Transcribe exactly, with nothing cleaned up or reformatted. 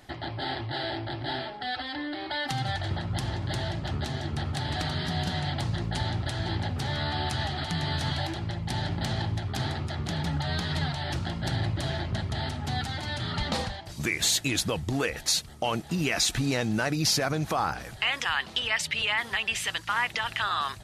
This is The Blitz on E S P N ninety-seven point five. And on E S P N ninety-seven point five dot com.